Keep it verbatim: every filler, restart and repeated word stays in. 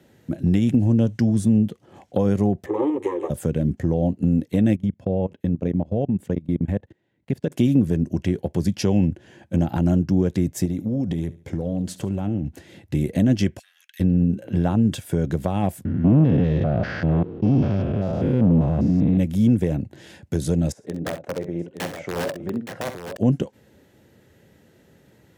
negenhonderdduizend euro plangelder für den planten Energieport in Bremerhaven freigegeben hat, gibt das Gegenwind ut die Opposition. Einer anderen durch die C D U, die plans zu lang. Die Energieport in Land für Gewarf Energien werden, besonders in der Windkraft und